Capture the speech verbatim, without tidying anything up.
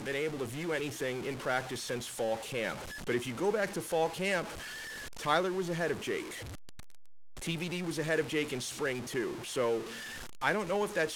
been able to view anything in practice since fall camp. But if you go back to fall camp, Tyler was ahead of Jake. T V D was ahead of Jake in spring too. So I don't know if that's